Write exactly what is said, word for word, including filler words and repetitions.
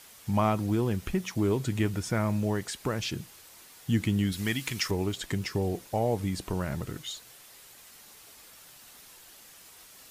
mod wheel, and pitch wheel to give the sound more expression. You can use MIDI controllers to control all these parameters.